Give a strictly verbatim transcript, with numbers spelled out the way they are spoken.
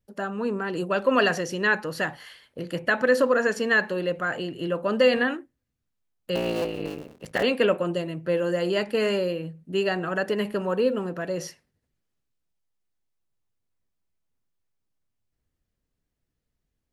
Está muy mal, igual como el asesinato, o sea, el que está preso por asesinato y, le, pa- y, y lo condenan, eh, está bien que lo condenen, pero de ahí a que digan, ahora tienes que morir, no me parece.